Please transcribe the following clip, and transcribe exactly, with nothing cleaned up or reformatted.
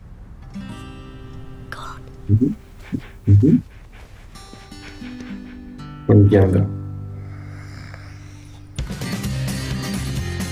God. Ujú, ujú. Entiendo.